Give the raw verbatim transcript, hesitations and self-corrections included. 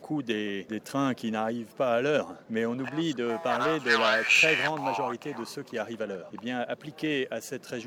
Beaucoup des, des trains qui n'arrivent pas à l'heure, mais on oublie de parler de la très grande majorité de ceux qui arrivent à l'heure. Eh bien, appliquer à cette région